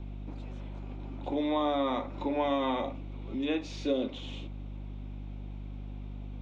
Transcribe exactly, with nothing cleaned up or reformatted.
com a, com a Linha de Santos.